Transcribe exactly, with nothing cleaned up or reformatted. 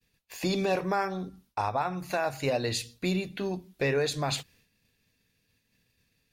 Zimmermann avanza hacia el espíritu pero es más